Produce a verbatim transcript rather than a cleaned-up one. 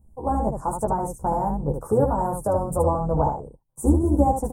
Outline a customized plan with clear milestones along the way, so you can get to